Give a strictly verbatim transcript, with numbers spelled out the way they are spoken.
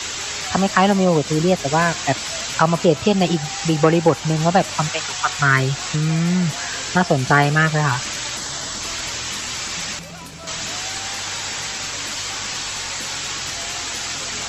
ทำคล้ายๆโรมิโอกับจูเลียตแต่ว่าแบบเอามาเปรียบเทียบในอีกอีกบริบทหนึ่งว่าแบบความเป็นความหมายอืมน่าสนใจมากเลยค่ะ